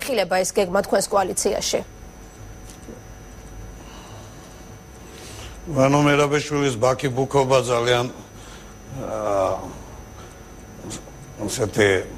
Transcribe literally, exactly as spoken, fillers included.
ხილება ეს გეგმა თქვენს კოალიციაში? ვანო მერაბეშვილის ბაქი ბუქობა ძალიან ასეთი